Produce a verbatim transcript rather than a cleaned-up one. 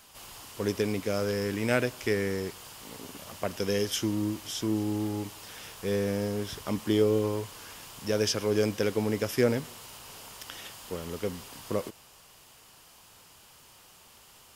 Politécnica de Linares, que aparte de su, su eh, amplio ya desarrollo en telecomunicaciones, pues lo que